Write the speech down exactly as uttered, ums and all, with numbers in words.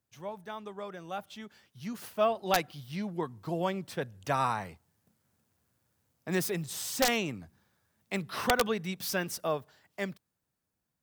drove down the road and left you, you felt like you were going to die. And this insane, incredibly deep sense of emptiness.